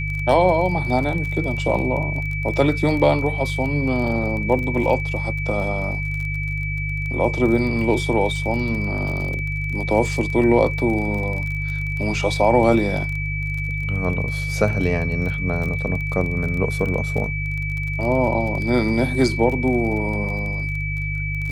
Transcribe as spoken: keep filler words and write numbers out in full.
اه اه ما احنا هنعمل كده ان شاء الله، وتالت يوم بقى نروح اسوان آه، برضو بالقطر حتى. القطر بين الاقصر واسوان آه، متوفر طول الوقت و... ومش اسعاره غالية يعني. خلاص سهل يعني ان احنا نتنقل من الاقصر لاسوان. اه اه ن- نحجز برضو آه،